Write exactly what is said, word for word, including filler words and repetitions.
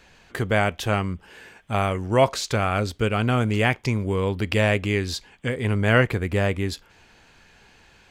about um, uh, rock stars, but I know in the acting world, the gag is, uh, in America, the gag is,